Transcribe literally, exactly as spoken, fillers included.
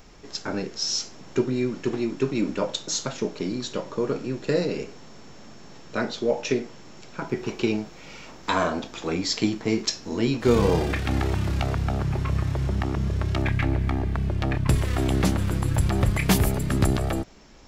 and it's w w w dot special keys dot co dot u k. Thanks for watching, happy picking, and please keep it legal.